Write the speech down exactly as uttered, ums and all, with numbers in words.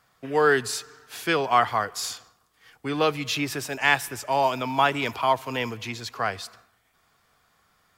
words fill our hearts. We love you, Jesus, and ask this all in the mighty and powerful name of Jesus Christ.